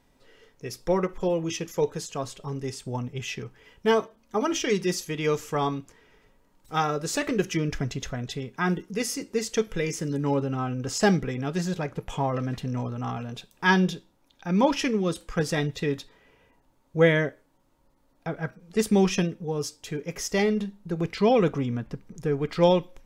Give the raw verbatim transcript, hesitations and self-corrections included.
this border poll, we should focus just on this one issue. Now, I want to show you this video from uh, the second of June twenty twenty, and this this took place in the Northern Ireland Assembly. Now, this is like the Parliament in Northern Ireland, and a motion was presented where uh, uh, this motion was to extend the withdrawal agreement, the, the withdrawal